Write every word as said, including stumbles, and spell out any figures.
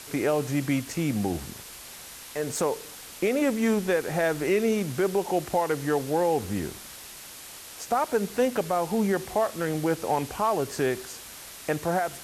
the L G B T movement. And so any of you that have any biblical part of your worldview, stop and think about who you're partnering with on politics and perhaps